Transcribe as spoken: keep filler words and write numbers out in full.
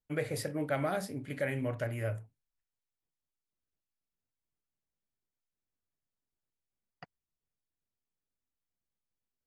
envejecer nunca más implica la inmortalidad.